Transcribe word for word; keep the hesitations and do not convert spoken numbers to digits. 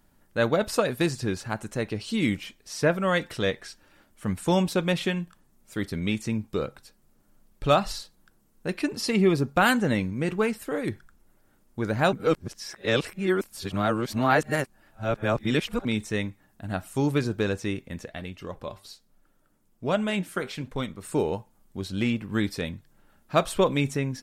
Their website visitors had to take a huge seven or eight clicks from form submission through to meeting booked. Plus, they couldn't see who was abandoning midway through. With the help of the meeting and have full visibility into any drop-offs. One main friction point before was lead routing. HubSpot meetings